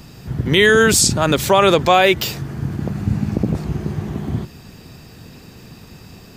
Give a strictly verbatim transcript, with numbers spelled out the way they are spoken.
Mirrors on the front of the bike.